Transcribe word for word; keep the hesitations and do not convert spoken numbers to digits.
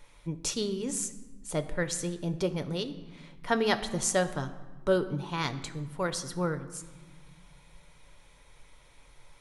"Tease," said Percy indignantly, coming up to the sofa, boat in hand, to enforce his words.